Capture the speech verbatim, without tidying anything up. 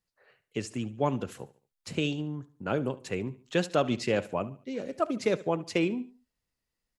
is the wonderful team, no, not team, just W T F one, yeah, W T F one team